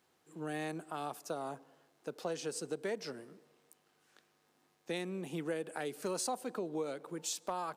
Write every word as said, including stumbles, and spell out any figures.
ran after the pleasures of the bedroom. Then he read a philosophical work which sparked